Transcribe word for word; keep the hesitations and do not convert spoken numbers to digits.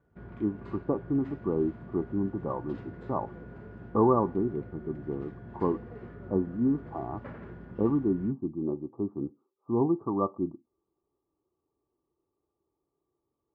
is the perception of the phrase curriculum development itself. O L Davis has observed, quote, as years passed, everyday usage in education slowly corrupted